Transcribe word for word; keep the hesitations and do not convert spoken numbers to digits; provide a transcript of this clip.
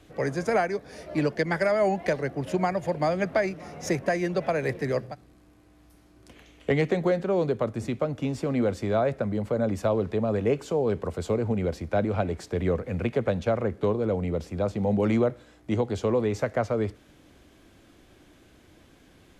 Por ese salario, y lo que es más grave aún, que el recurso humano formado en el país se está yendo para el exterior. En este encuentro, donde participan quince universidades, también fue analizado el tema del éxodo de profesores universitarios al exterior. Enrique Planchar, rector de la Universidad Simón Bolívar, dijo que solo de esa casa de